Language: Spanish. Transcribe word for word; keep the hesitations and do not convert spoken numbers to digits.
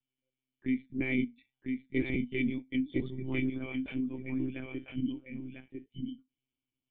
Chris Knight, Chris era ingenio en su sueño levantando, levantando, levantando,